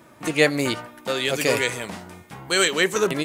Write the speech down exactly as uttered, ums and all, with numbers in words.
To get me. So you have okay. to go get him. Wait, wait, wait for the